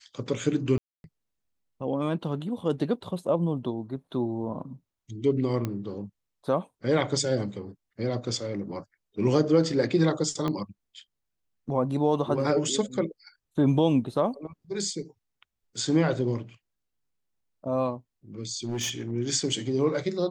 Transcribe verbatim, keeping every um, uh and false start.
كتر خير الدنيا. هو ما انت هتجيبه خ- انت جبت خلاص ارنولد وجبته. جبنا ارنولد اهو. صح. هيلعب كاس عالم كمان، هيلعب كاس عالم ارنولد. لغايه دلوقتي اللي اكيد هيلعب كاس عالم ارنولد. وهتجيبه برضه حد وه- زي والصفقه اللي فيمبونج، صح؟ انا كنت لسه سمعت برضه، اه. بس مش لسه مش اكيد، هو الاكيد لغايه